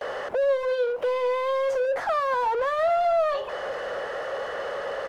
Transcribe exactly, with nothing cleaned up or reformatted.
อุ้ยแกฉันเขินนะ